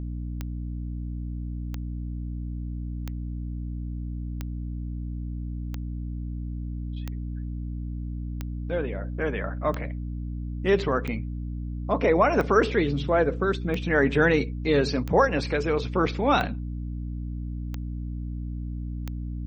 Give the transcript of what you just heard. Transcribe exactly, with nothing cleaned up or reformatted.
There they are. There they are. Okay. It's working. Okay, one of the first reasons why the first missionary journey is important is because it was the first one.